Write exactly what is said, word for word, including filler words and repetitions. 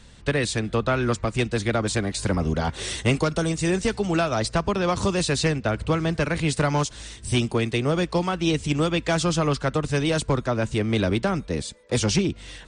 Tres en total los pacientes graves en Extremadura. En cuanto a la incidencia acumulada, está por debajo de sesenta. Actualmente registramos cincuenta y nueve coma diecinueve casos a los catorce días por cada cien mil habitantes. Eso sí,